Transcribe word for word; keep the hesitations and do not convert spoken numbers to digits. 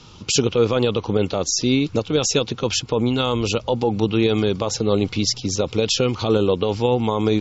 przygotowywania dokumentacji. Natomiast ja tylko przypominam, że obok budujemy basen olimpijski z zapleczem, halę lodową, mamy